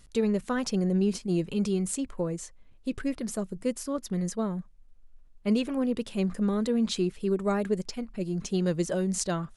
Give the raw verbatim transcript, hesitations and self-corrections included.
During the fighting and the mutiny of Indian sepoys, he proved himself a good swordsman as well. And even when he became commander-in-chief, he would ride with a tent-pegging team of his own staff.